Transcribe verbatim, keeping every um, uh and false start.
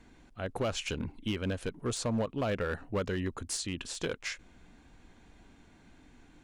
I question, even if it were somewhat lighter, whether you could see to stitch.